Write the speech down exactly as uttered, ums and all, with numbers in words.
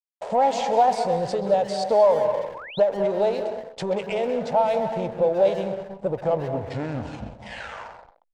fresh lessons in that story that relate to an end-time people waiting for the coming of Jesus.